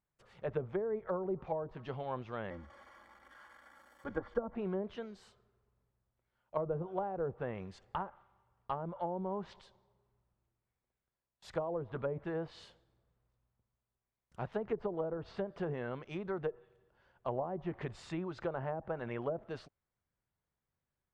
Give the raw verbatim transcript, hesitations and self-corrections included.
at the very early parts of Jehoram's reign. But the stuff he mentions are the latter things. I, I'm almost, scholars debate this, I think it's a letter sent to him, either that Elijah could see was going to happen and he left this